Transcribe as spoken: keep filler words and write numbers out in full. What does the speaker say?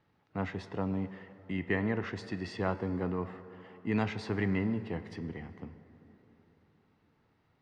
нашей страны, и пионеры шестидесятых годов, и наши современники-октябрята.